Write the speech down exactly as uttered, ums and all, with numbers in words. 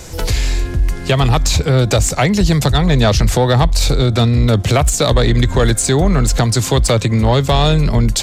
Ja, man hat äh, das eigentlich im vergangenen Jahr schon vorgehabt, äh, dann äh, platzte aber eben die Koalition und es kam zu vorzeitigen Neuwahlen und